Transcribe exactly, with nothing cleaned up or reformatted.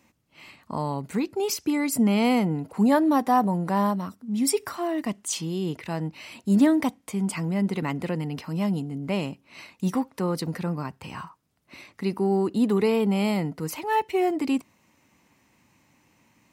어, 브리트니 스피어스는 공연마다 뭔가 막 뮤지컬 같이 그런 인형 같은 장면들을 만들어내는 경향이 있는데 이 곡도 좀 그런 것 같아요. 그리고 이 노래에는 또 생활 표현들이